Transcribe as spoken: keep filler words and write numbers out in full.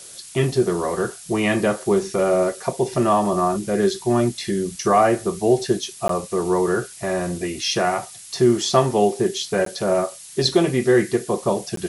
into the rotor, we end up with a couple phenomenon that is going to drive the voltage of the rotor and the shaft to some voltage that uh, is going to be very difficult to